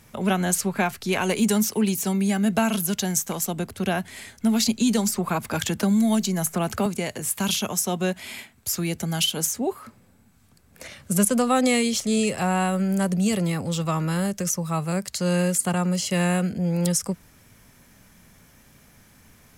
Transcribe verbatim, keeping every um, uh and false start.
ubrane słuchawki, ale idąc ulicą mijamy bardzo często osoby, które no właśnie idą w słuchawkach, czy to młodzi, nastolatkowie, starsze osoby. Psuje to nasz słuch? Zdecydowanie, jeśli e, nadmiernie używamy tych słuchawek, czy staramy się mm, skupić